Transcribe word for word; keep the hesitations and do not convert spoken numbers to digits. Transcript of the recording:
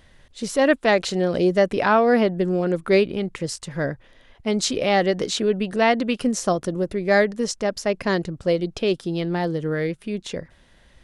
She said affectionately that the hour had been one of great interest to her, and she added that she would be glad to be consulted with regard to the steps I contemplated taking in my literary future.